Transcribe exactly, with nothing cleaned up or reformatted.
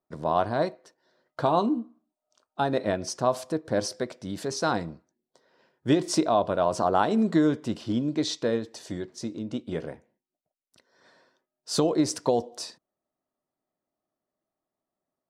Wahrheit kann eine ernsthafte Perspektive sein. Wird sie aber als alleingültig hingestellt, führt sie in die Irre. So ist Gott